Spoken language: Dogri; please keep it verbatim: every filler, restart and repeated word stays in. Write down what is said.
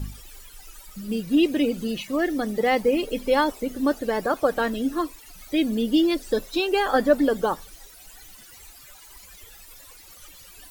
मिगी बृहदीश्वर मंदरै दे इतिहासिक म्हत्तवै दा पता नेईं हा ते मिगी एह् सच्चें गै अजब लग्गा।